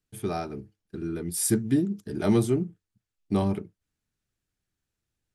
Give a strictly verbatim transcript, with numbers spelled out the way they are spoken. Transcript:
في العالم؟ المسيسيبي، الامازون، نهر